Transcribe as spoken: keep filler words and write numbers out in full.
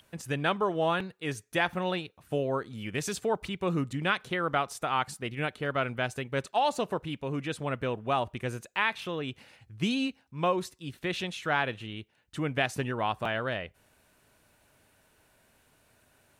The number one is definitely for you. This is for people who do not care about stocks. They do not care about investing, but it's also for people who just want to build wealth because it's actually the most efficient strategy to invest in your Roth I R A.